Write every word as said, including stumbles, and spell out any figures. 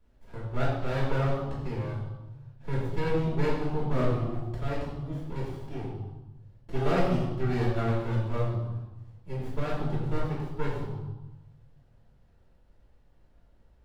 her black band-bound hair, her fairly regular body tight loose as skin, delighting to realize her body, in spite of the perfect special.